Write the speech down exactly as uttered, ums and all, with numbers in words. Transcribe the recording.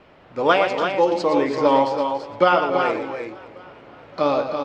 The latch key bolts on the exhaust. By the way, uh,